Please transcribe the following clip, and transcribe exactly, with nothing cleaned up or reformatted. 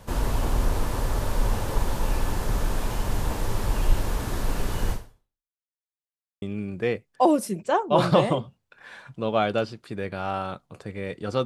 있는데 어, 진짜? 뭔데? 어, 너가 알다시피 내가 되게 여자